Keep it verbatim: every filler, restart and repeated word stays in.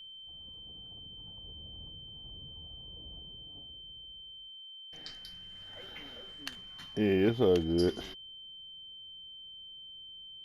Yeah, it's all good.